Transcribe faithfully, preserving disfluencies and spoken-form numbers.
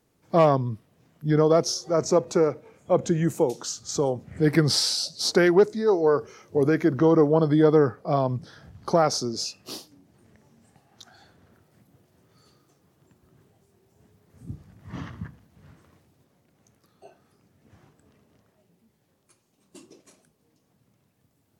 Um, you know, that's that's up to up to you folks. So they can s- stay with you, or or they could go to one of the other um, classes.